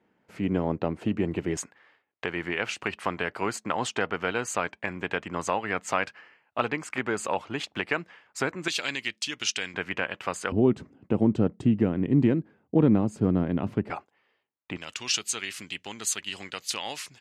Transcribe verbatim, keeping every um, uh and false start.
Delfine und Amphibien gewesen. Der W W F spricht von der größten Aussterbewelle seit Ende der Dinosaurierzeit. Allerdings gäbe es auch Lichtblicke, so hätten sich einige Tierbestände wieder etwas erholt, darunter Tiger in Indien oder Nashörner in Afrika. Die Naturschützer riefen die Bundesregierung dazu auf,